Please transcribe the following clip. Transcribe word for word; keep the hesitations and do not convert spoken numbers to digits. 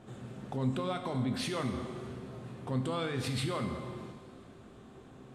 con toda convicción, con toda decisión,